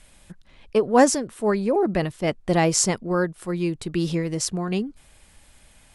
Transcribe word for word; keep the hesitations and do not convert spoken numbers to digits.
It wasn't for your benefit that I sent word for you to be here this morning.